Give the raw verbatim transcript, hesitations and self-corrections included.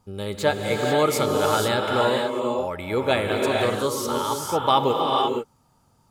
चेन्नयच्या एग्मोर संग्रहालयांतलो ऑडियो गायडाचो दर्जो सामको बाबत.